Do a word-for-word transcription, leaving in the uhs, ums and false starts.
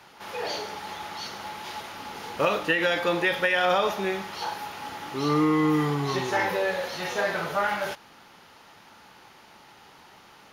Oh, Jaguar komt dicht bij jouw hoofd nu. Oeh. Dit zijn de, dit zijn de gevangenen.